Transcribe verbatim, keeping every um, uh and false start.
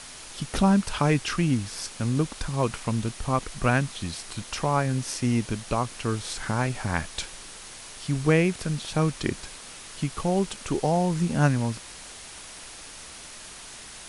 He climbed high trees and looked out from the top branches to try and see the doctor's high hat. He waved and shouted. He called to all the animals.